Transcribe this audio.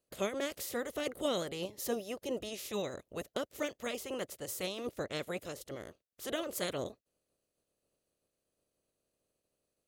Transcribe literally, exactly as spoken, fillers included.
CarMax certified quality so you can be sure with upfront pricing that's the same for every customer. So don't settle.